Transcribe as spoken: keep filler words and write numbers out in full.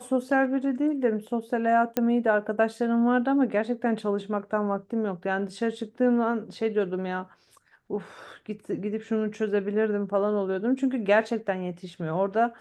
sosyal biri değildim. Sosyal hayatım iyiydi. Arkadaşlarım vardı ama gerçekten çalışmaktan vaktim yoktu. Yani dışarı çıktığım an şey diyordum ya. Uf, git, gidip şunu çözebilirdim falan oluyordum. Çünkü gerçekten yetişmiyor. Orada